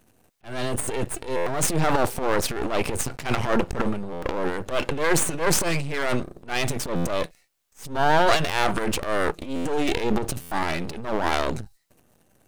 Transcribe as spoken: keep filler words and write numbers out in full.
And then it's it's it, unless you have all four, it's like it's kind of hard to put them in order. But they're they're saying here on Niantic's website, small and average are easily able to find in the wild.